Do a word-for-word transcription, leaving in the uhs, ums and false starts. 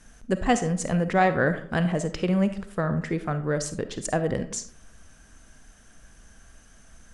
The peasants and the driver unhesitatingly confirmed Trifon Vurosevich's evidence.